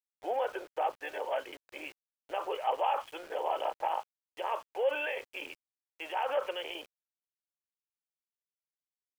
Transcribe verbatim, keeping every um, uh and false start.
हुकूमत इंसाफ देने वाली थी, न कोई आवाज सुनने वाला था, जहां बोलने की इजाजत नहीं,